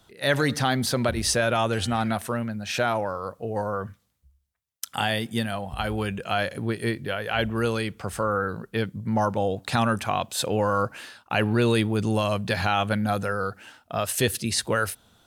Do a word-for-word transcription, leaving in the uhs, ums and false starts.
every time somebody said, oh, there's not enough room in the shower, or I, you know, I would, I, I'd really prefer it, marble countertops, or I really would love to have another uh, fifty square